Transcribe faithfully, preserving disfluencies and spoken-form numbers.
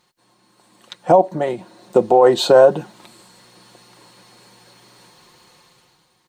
"Help me," the boy said.